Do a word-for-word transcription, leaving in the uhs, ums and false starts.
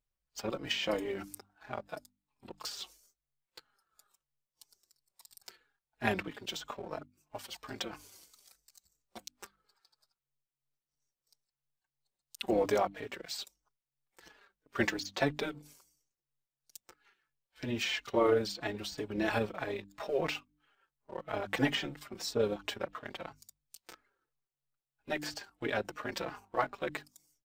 So let me show you how that looks. And we can just call that Office Printer. Or the I P address. The printer is detected. Finish, close, and you'll see we now have a port or a connection from the server to that printer. Next, we add the printer. Right click,